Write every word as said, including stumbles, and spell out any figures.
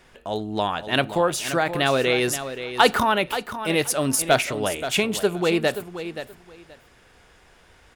a lot. And of course, Shrek, of course, nowadays, Shrek nowadays iconic, iconic in its own special way. Changed the way that